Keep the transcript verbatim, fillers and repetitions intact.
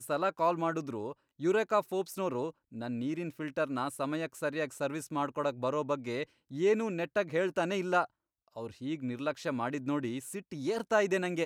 ಸಲ ಕಾಲ್ ಮಾಡುದ್ರೂ ಯುರೇಕಾ ಫೋರ್ಬ್ಸ್ನೋರು ನನ್ ನೀರಿನ್ ಫಿಲ್ಟರ್ನ ಸಮಯಕ್ ಸರ್ಯಾಗ್ ಸರ್ವಿಸ್ ಮಾಡ್ಕೊಡಕ್ ಬರೋ ಬಗ್ಗೆ ಏನೂ ನೆಟ್ಟಗ್ ಹೇಳ್ತನೇ ಇಲ್ಲ. ಅವ್ರ್ ಹೀಗ್ ನಿರ್ಲಕ್ಷ್ಯ ಮಾಡಿದ್ನೋಡಿ ಸಿಟ್ಟ್ ಏರ್ತಾ ಇದೆ ನಂಗೆ.